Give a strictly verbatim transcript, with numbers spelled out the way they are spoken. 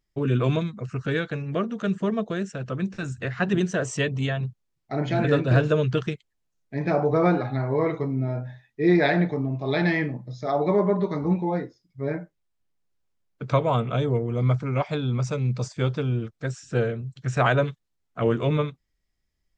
للامم الافريقيه كان برضو كان فورمه كويسه. طب انت إز- حد بينسى الاساسيات دي يعني؟ انا مش يعني عارف ده, يعني ده هل انت ده منطقي؟ انت ابو جبل، احنا ابو جبل كنا ايه يا عيني، كنا مطلعين عينه، بس ابو جبل برضو كان جون كويس، فاهم. طبعا ايوه. ولما في راح ال- مثلا تصفيات الكاس، كاس العالم او الامم،